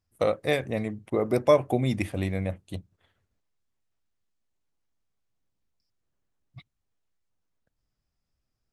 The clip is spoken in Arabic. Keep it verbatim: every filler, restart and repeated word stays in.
فإيه يعني ب- بإطار كوميدي خلينا نحكي.